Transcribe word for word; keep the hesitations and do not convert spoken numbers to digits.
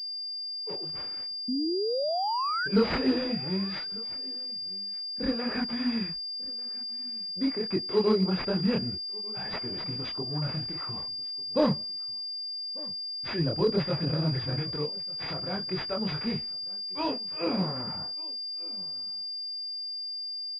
Lo ves, relájate, relájate. Dije que todo iba a estar bien. Ah, este vestido es como un acertijo. ¡Oh! Si la puerta está cerrada desde adentro, sabrá que estamos aquí. ¡Oh!